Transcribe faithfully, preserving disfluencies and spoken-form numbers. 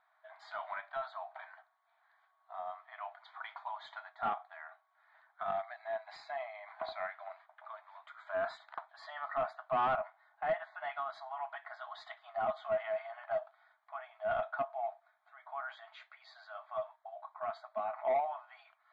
And so when it does open, um, it opens pretty close to the top there. Um, and then the same, sorry, going, going a little too fast, the same across the bottom. I had to finagle this a little bit because it was sticking out, so I, I ended up putting a couple three-quarters inch pieces of uh, oak across the bottom. All of the